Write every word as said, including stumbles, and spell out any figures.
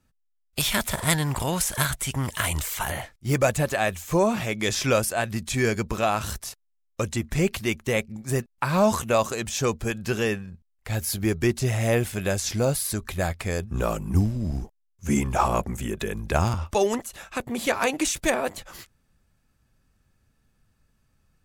Ich hatte einen großartigen Einfall. Jemand hat ein Vorhängeschloss an die Tür gebracht. Und die Picknickdecken sind auch noch im Schuppen drin. Kannst du mir bitte helfen, das Schloss zu knacken? Nanu, wen haben wir denn da? Bones hat mich hier eingesperrt.